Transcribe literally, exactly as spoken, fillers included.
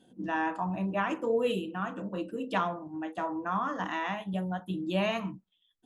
là con em gái tôi nó chuẩn bị cưới chồng, mà chồng nó là dân ở Tiền Giang.